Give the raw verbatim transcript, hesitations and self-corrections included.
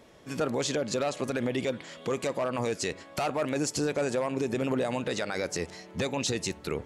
তার বসিরহাট জেলা হাসপাতালে মেডিকেল পরীক্ষা করানো হয়েছে। তারপর ম্যাজিস্ট্রেটের কাছে জবানবন্দি দেবেন বলে এমনটাই জানা গেছে। দেখুন সেই চিত্র।